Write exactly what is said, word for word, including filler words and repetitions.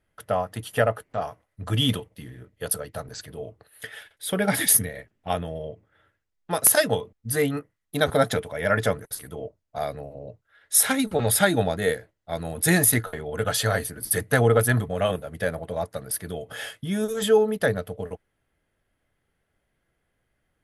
クター、敵キャラクター、グリードっていうやつがいたんですけど、それがですね、あの、まあ、最後全員いなくなっちゃうとかやられちゃうんですけど、あの、最後の最後まで、あの、全世界を俺が支配する。絶対俺が全部もらうんだ、みたいなことがあったんですけど、友情みたいなところ